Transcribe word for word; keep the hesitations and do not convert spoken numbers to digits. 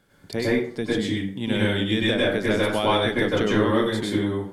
tape that you, you know, you did that because that's why they picked up Joe Rogan to